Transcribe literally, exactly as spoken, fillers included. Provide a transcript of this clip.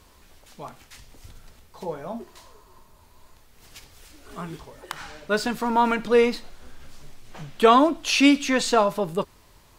What? Coil. Uncoil. Listen for a moment, please. Don't cheat yourself of the